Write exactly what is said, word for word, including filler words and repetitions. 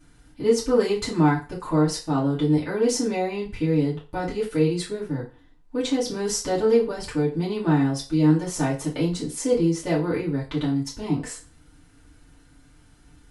It is believed to mark the course followed in the early Sumerian period by the Euphrates River, which has moved steadily westward many miles beyond the sites of ancient cities that were erected on its banks.